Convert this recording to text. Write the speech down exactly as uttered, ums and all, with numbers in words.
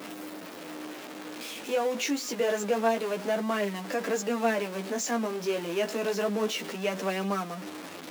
Я учу себя разговаривать нормально, как разговаривать на самом деле. Я твой разработчик, я твоя мама.